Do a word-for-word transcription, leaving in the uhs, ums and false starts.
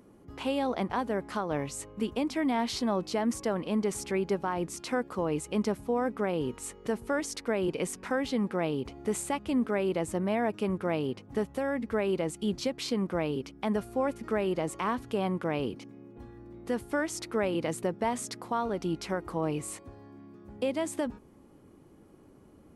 Pale and other colors. The international gemstone industry divides turquoise into four grades. The first grade is Persian grade, the second grade is American grade, the third grade is Egyptian grade, and the fourth grade is Afghan grade. The first grade is the best quality turquoise. It is the